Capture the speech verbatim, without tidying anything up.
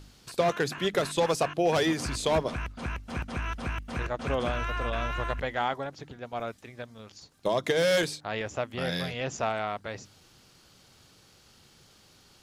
Stalkers, pica, sova essa porra aí, se sova. Ele tá trolando, tá trolando. Foi pra pegar água, não é possível que ele demora trinta minutos. Stalkers! Aí, eu sabia, eu conheço a besta.